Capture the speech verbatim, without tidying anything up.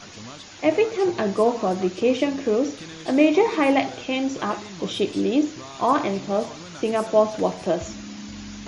Every time I go for a vacation cruise, a major highlight comes up the ship leaves or enters Singapore's waters.